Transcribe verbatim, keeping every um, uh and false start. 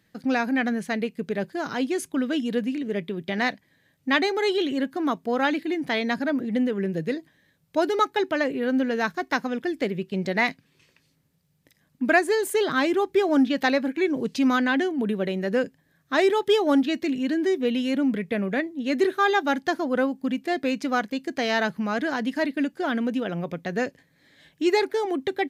வருடங்களாக நடந்த சண்டைக்கு பிறகு ஐஎஸ் குழுவை இறுதியில் விரட்டிவிட்டனர். நடைமுறையில் இருக்கும் அப்போராளிகளின் தலைநகரம் இடிந்து விழுந்ததில் பொதுமக்கள் பலர் இறந்துள்ளதாக தகவல்கள் தெரிவிக்கின்றன. பிரசல்ஸில் ஐரோப்பிய ஒன்றிய தலைவர்களின் உச்சி மாநாடு முடிவடைந்தது. ஐரோப்பிய ஒன்றியத்தில் இருந்து வெளியேறும் பிரிட்டனுடன் எதிர்கால வர்த்தக உறவு குறித்த பேச்சுவார்த்தைக்கு தயாராகுமாறு அதிகாரிகளுக்கு அனுமதி வழங்கப்பட்டது. இதற்கு முட்டுக்கட்டை